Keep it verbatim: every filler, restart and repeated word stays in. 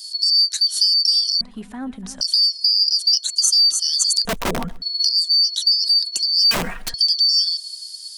He found himself a corn. A rat.